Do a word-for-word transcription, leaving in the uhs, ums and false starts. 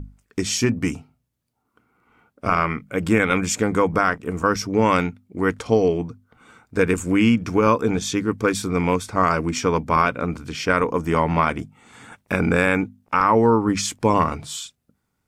it should be. Um, again, I'm just going to go back. In verse one, we're told that if we dwell in the secret place of the Most High, we shall abide under the shadow of the Almighty. And then our response